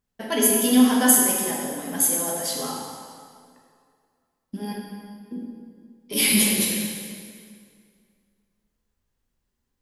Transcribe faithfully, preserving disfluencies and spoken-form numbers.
やっぱり責任を果たすべきだと思いますよ、私は。うん。いやいやいや。